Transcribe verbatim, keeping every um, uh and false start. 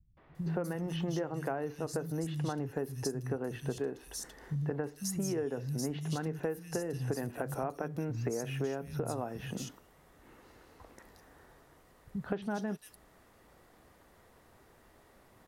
Für Menschen, deren Geist auf das Nicht-Manifeste gerichtet ist. Denn das Ziel, das Nicht-Manifeste, ist für den Verkörperten sehr schwer zu erreichen. Krishna hat